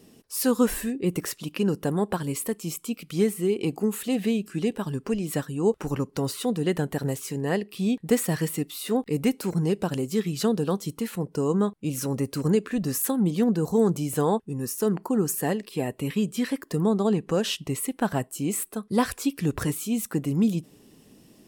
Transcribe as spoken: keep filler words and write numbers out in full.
Ce refus est expliqué notamment par les statistiques biaisées et gonflées véhiculées par le Polisario pour l'obtention de l'aide internationale qui, dès sa réception, est détournée par les dirigeants de l'entité fantôme. Ils ont détourné plus de cent millions d'euros en dix ans, une somme colossale qui a atterri directement dans les poches des séparatistes. L'article précise que des militaires